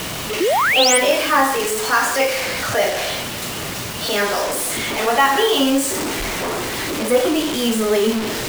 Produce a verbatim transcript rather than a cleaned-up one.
And it has these plastic clip handles. And what that means is they can be easily